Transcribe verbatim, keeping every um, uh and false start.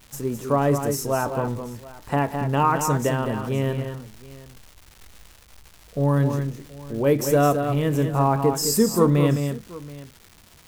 He tries to slap him. Pac knocks him down again. Orange wakes up, hands in pockets. Superman